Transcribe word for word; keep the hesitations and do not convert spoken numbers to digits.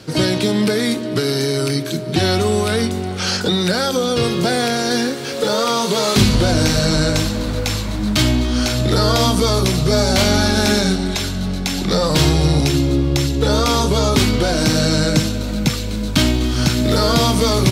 Thinking, baby, we could get away and never look back, never look back, never look back, no, never look back, never look back.